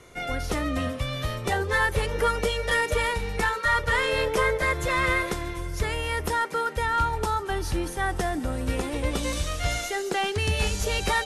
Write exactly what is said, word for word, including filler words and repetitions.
我想你，让那天空听得见，让那白云看得见，谁也擦不掉我们许下的诺言。想带你一起看。